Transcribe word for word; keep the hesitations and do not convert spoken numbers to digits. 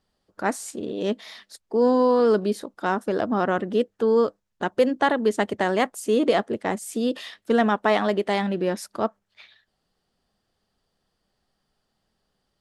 Suka sih. Aku lebih suka film horor gitu. Tapi ntar bisa kita lihat sih di aplikasi film apa yang lagi tayang di bioskop.